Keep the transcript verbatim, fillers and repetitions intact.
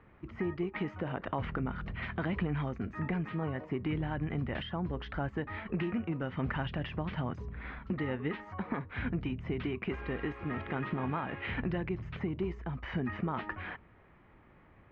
Die C D-Kiste hat aufgemacht. Recklinghausen's ganz neuer C D-Laden in der Schaumburgstraße gegenüber vom Karstadt Sporthaus. Der Witz? Die C D-Kiste ist nicht ganz normal. Da gibt's C Ds ab fünf Mark.